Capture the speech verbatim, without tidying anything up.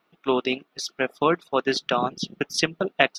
clothing is preferred for this dance with simple accessories.